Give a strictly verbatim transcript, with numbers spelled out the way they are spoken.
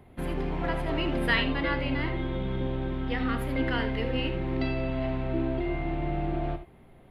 थोड़ा सा हमें डिजाइन बना देना है यहाँ से निकालते हुए।